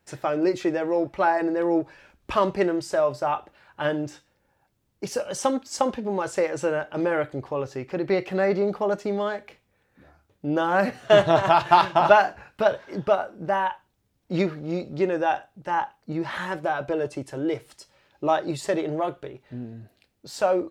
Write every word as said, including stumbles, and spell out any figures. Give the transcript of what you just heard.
saxophone. Literally, they're all playing and they're all pumping themselves up. And it's a, some some people might say it as an American quality. Could it be a Canadian quality, Mike? No. but but but that you you you know that that you have that ability to lift, like you said it in rugby. Mm. So